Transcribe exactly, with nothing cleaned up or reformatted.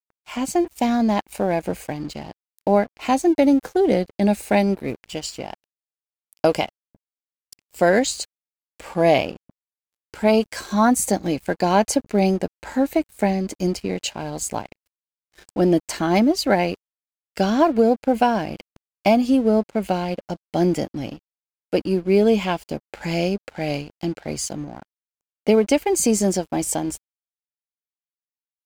hasn't found that forever friend yet, or hasn't been included in a friend group just yet. Okay, first, pray. Pray constantly for God to bring the perfect friend into your child's life. When the time is right, God will provide, and He will provide abundantly. But you really have to pray, pray, and pray some more. There were different seasons of my son's